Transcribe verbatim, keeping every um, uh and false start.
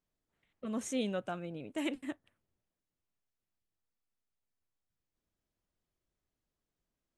このシーンのためにみたいな。